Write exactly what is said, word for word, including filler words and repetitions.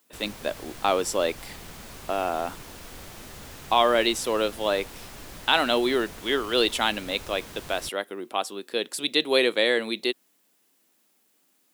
I think that I was like uh, already sort of like, I don't know, we were we were really trying to make like the best record we possibly could, because we did Weight of Air and we did